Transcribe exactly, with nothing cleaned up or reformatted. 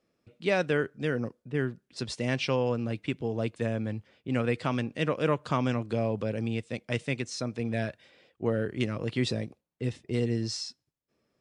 yeah, they're they're they're substantial and like people like them, and you know they come and it'll it'll come and it'll go. But I mean, I think I think it's something that where you know, like you're saying, if it is